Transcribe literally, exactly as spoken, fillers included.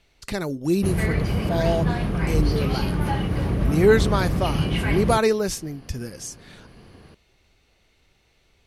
kind of waiting for it to fall in your lap. And here's my thought for anybody listening to this.